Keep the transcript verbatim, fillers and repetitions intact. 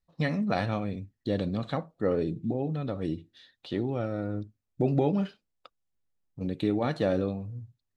ngắn lại thôi, gia đình nó khóc rồi bố nó đòi kiểu uh, bốn bốn á, này kia quá trời luôn.